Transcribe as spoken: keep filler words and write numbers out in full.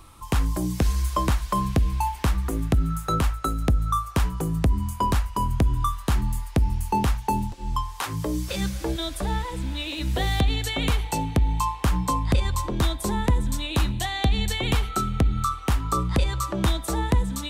Hypnotize me, baby. Hypnotize me.